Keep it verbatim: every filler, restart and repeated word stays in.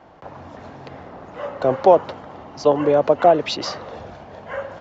компот зомби апокалипсис